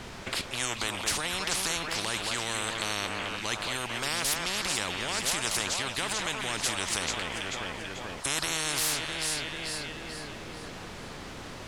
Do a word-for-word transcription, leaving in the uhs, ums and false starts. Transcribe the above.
You've been trained to think like your, um, like your mass media wants you to think, your government wants you to think. It is